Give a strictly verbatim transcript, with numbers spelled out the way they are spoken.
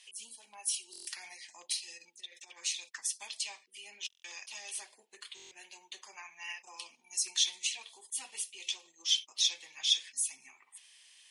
Z informacji uzyskanych od dyrektora Ośrodka Wsparcia wiem, że te zakupy, które będą dokonane po zwiększeniu środków, zabezpieczą już potrzeby naszych seniorów.